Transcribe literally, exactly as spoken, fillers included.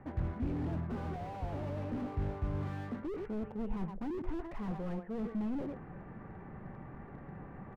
This week we have one tough cowboy who has made it